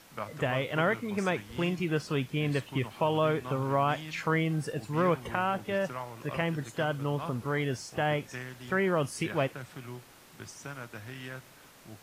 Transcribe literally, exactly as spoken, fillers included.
day, and I reckon you can make plenty this weekend if you follow the right trends. It's Ruakaka, the Cambridge Stud Northland Breeders Stakes, three-year-old set weight.